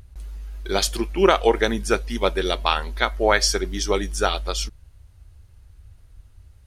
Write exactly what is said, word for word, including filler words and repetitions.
La struttura organizzativa della banca può essere visualizzata sul